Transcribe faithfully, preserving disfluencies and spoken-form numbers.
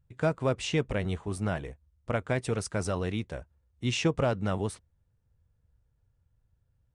Как вообще про них узнали? Про Катю рассказала Рита, еще про одного